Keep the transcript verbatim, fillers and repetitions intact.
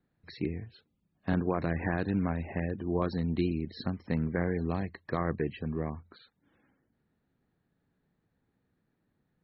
six years, and what I had in my head was indeed something very like garbage and rocks.